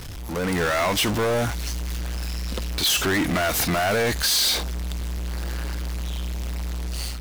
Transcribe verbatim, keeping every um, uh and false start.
linear algebra, discrete mathematics,